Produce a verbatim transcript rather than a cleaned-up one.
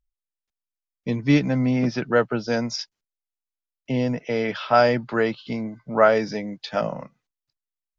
In Vietnamese it represents in a high breaking rising tone.